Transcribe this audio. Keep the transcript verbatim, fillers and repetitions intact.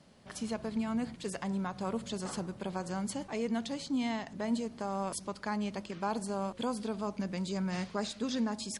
zapewnionych przez animatorów, przez osoby prowadzące, a jednocześnie będzie to spotkanie takie bardzo prozdrowotne. Będziemy kłaść duży nacisk